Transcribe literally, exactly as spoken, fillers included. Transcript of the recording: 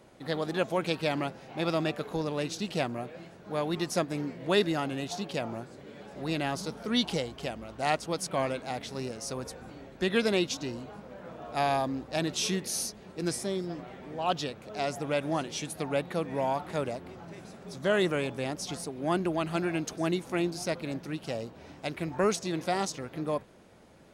Okay, well, they did a four K camera. Maybe they'll make a cool little H D camera. Well, we did something way beyond an H D camera. We announced a three K camera. That's what Scarlett actually is. So it's bigger than H D, um, and it shoots in the same logic as the Red one. It shoots the Red Code RAW codec. It's very, very advanced. Shoots at one to one hundred twenty frames a second in three K, and can burst even faster. It can go up